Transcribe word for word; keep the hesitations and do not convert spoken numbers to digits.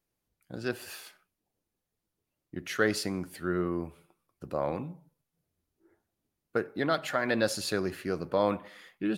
As if you're tracing through the bone, but you're not trying to necessarily feel the bone. You're